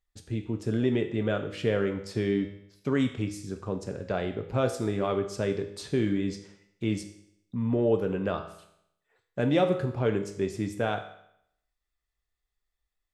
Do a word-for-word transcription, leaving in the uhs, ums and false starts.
people to limit the amount of sharing to three pieces of content a day, but personally I would say that two is is more than enough. And the other component to this is that